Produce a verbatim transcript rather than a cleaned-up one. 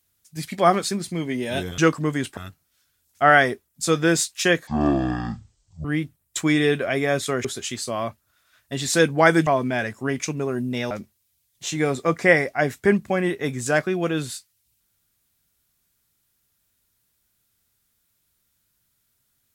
these people haven't seen this movie yet. Yeah. Joker movie is... Pro- All right. So this chick retweeted, I guess, or that she saw. And she said, why the problematic? Rachel Miller nailed it. She goes, okay, I've pinpointed exactly what is...